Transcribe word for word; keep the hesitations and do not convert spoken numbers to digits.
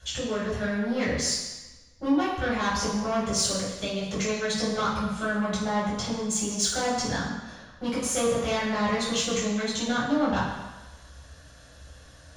to word with her in years. We might perhaps ignore this sort of thing if the dreamers did not confirm or deny the tendencies ascribed to them. We could say that they are matters which the dreamers do not know about.